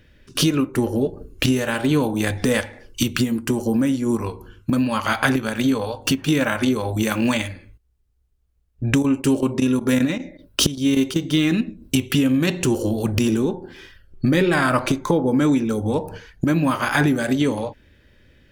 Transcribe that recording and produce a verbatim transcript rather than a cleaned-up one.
kilo tuku pyera aryo wiya adek i piem tuku me Euro me mwaka alip aryo ki pyera aryo wiya ang'wen. Dul tuku odilo bene kiye ki gin i piem me tuku odilo me laro kikobo me wi lobo me mwaka alip aryo